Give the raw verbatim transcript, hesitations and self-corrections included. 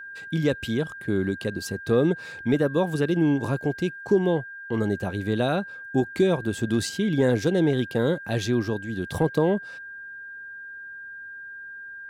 Il y a pire que le cas de cet homme, mais d'abord vous allez nous raconter comment on en est arrivé là. Au cœur de ce dossier, il y a un jeune Américain, âgé aujourd'hui de trente ans.